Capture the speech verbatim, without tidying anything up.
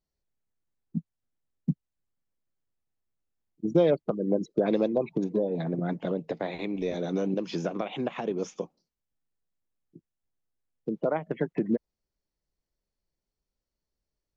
ازاي يا اسطى ما ننامش؟ يعني ما ننامش ازاي؟ يعني ما انت ما انت فاهم لي، يعني انا ما ننامش ازاي؟ احنا رايحين نحارب يا اسطى. انت رايح تفتت دماغك.